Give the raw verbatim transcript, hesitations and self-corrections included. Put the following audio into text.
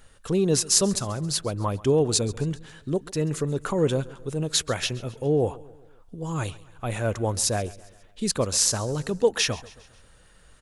Cleaners sometimes, when my door was opened, looked in from the corridor with an expression of awe. "Why," I heard one say, "he's got a cell like a bookshop."